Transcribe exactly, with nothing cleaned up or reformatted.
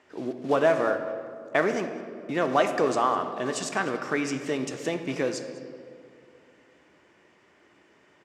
whatever, everything, you know, life goes on. And it's just kind of a crazy thing to think, because